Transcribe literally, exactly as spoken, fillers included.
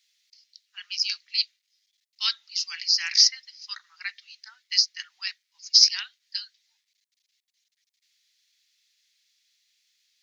El videoclip pot visualitzar-se de forma gratuïta des del web oficial del duo.